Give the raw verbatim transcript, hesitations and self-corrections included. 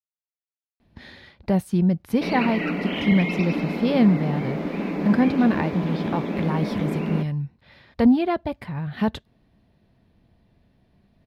Dass sie mit Sicherheit die Klimaziele verfehlen werde, dann könnte man eigentlich auch gleich resignieren. Daniela Becker hat